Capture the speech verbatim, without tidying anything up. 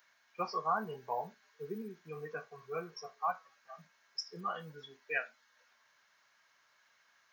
Schloss Oranienbaum, nur wenige Kilometer vom Wörlitzer Park entfernt, ist immer einen Besuch wert.